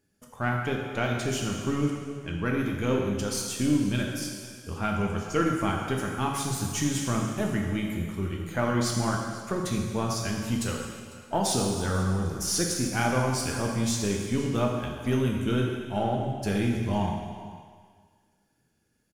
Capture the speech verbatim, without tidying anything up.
Crafted, dietitian approved, and ready to go in just two minutes. You'll have over thirty-five different options to choose from every week, including Calorie Smart, Protein Plus, and Keto. Also, there are more than sixty add-ons to help you stay fueled up and feeling good all day long.